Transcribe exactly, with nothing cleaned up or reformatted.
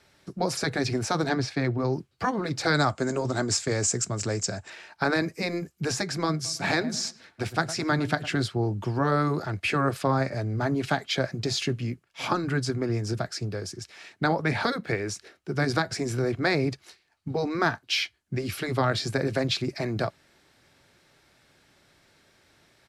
what's circulating in the southern hemisphere will probably turn up in the northern hemisphere six months later. And then in the six months hence, the vaccine manufacturers will grow and purify and manufacture and distribute hundreds of millions of vaccine doses. Now, what they hope is that those vaccines that they've made will match the flu viruses that eventually end up